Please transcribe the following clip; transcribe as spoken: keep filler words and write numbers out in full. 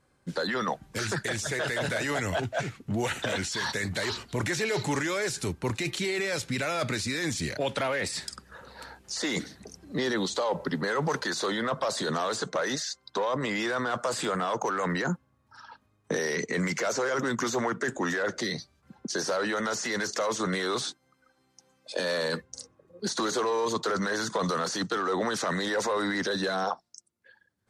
setenta y uno. El, el setenta y uno. Bueno, el setenta y uno. ¿Por qué se le ocurrió esto? ¿Por qué quiere aspirar a la presidencia? Otra vez. Sí, mire, Gustavo, primero porque soy un apasionado de este país. Toda mi vida me ha apasionado Colombia. Eh, en mi caso hay algo incluso muy peculiar que se sabe, yo nací en Estados Unidos. Eh, estuve solo dos o tres meses cuando nací, pero luego mi familia fue a vivir allá